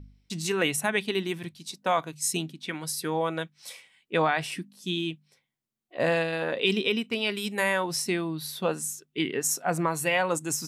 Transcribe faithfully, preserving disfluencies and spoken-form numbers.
de ler. Sabe aquele livro que te toca, que sim, que te emociona? Eu acho que uh, ele, ele tem ali, né, os seus, suas, as mazelas das,